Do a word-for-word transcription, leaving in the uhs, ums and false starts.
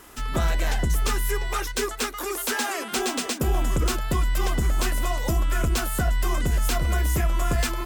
богат. Сносим башню, как Хусейн. Бум, бум, ру-ту-тун. Вызвал Убер на Сатурн. Со мной все мои